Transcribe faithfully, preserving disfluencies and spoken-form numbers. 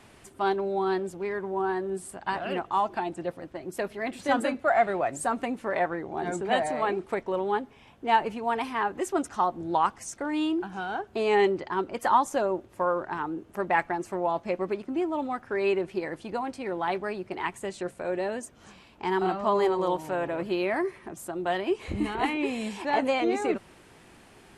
fun ones, weird ones, uh, right. you know, all kinds of different things. So if you're interested something in something for everyone. Something for everyone. Okay. So that's one quick little one. Now, if you want to have, this one's called Lock Screen, uh-huh. and um, it's also for um, for backgrounds for wallpaper, but you can be a little more creative here. If you go into your library, you can access your photos. And I'm going to oh. pull in a little photo here of somebody. Nice. That's and then cute. You see